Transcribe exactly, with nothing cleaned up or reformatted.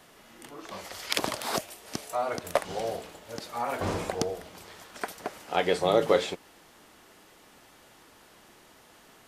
Out of control. That's out of control. I guess another question.